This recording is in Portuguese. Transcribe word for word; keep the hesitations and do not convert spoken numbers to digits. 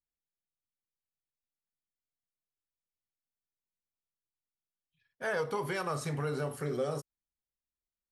É, eu estou vendo assim, por exemplo, freelance.